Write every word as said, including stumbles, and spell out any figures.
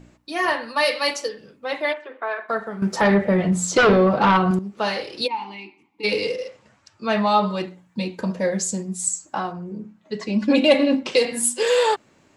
Yeah, my my t- my parents are far, far from tiger parents too. Um, but yeah, like they, my mom would make comparisons um, between me and kids.